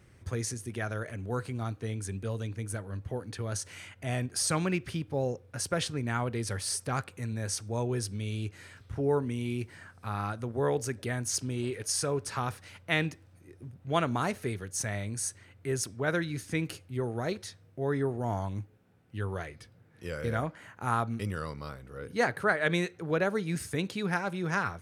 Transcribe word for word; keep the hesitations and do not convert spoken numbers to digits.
places together and working on things and building things that were important to us. And so many people, especially nowadays, are stuck in this woe is me, poor me, uh, the world's against me. It's so tough. And one of my favorite sayings is, whether you think you're right or you're wrong, you're right. Yeah, you yeah. know, um, in your own mind, right? Yeah, correct. I mean, whatever you think you have, you have.